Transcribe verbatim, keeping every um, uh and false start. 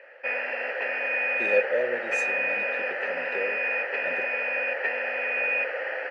He had already seen many people come and go, and the